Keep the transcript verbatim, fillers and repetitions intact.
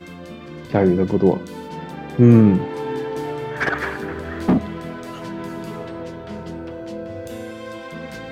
下雨的不多。嗯。